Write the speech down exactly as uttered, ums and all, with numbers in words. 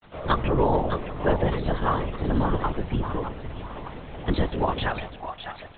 After all, we're better to hide from among other people. And just watch out, watch out.